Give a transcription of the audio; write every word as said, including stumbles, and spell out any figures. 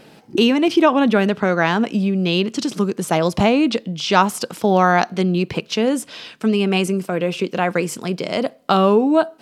Even if you don't want to join the program, you need to just look at the sales page just for the new pictures from the amazing photo shoot that I recently did. Oh